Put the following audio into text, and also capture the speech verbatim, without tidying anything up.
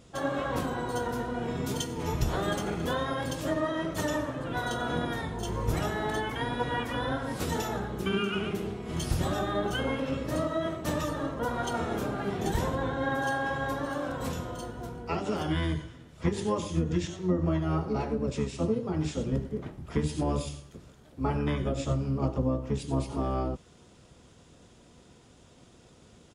Christmas यो December महिना लागेपछि सबै मानिसहरूले क्रिसमस मान्ने गर्छन् अथवा क्रिसमसमा